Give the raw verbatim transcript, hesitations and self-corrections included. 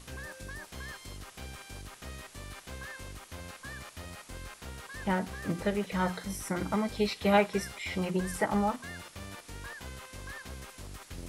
Yani tabii ki haklısın ama keşke herkes düşünebilse ama